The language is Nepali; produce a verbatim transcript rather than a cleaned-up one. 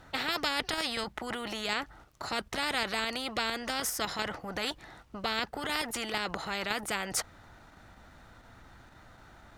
यहाँबाट यो पुरुलिया, खत्रा र रानीबान्ध सहर हुँदै बाँकुरा जिल्ला भएर जान्छ।